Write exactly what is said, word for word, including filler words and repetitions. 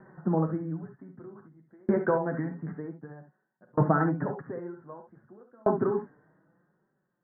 hast du mal eine kleine Auszeit gebraucht, in die Ferien gegangen, günstig dort, äh, profane Cocktails, lässt sich gut an und daraus